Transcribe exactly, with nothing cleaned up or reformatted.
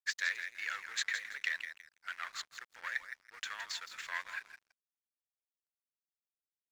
Next day the ogress came again and asked the boy what answer the father had.